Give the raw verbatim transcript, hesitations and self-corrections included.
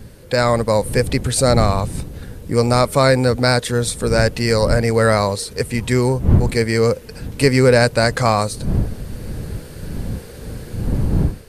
down about fifty percent off. You will not find the mattress for that deal anywhere else. If you do, we'll give you, a, give you it at that cost.